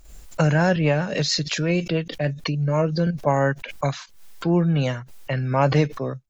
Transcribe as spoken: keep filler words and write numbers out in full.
Araria is situated at the northern part of Purnia and Madhepur.